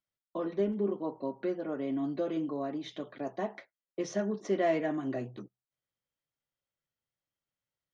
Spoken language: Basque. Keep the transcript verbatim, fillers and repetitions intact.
Oldenburgoko Pedroren ondorengo aristokratak ezagutzera eraman gaitu.